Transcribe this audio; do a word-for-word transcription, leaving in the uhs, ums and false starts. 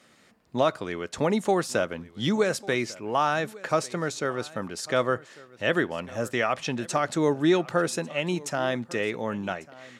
Luckily, with twenty-four seven U S-based live customer service from Discover, everyone has the option to talk to a real person anytime, day or night.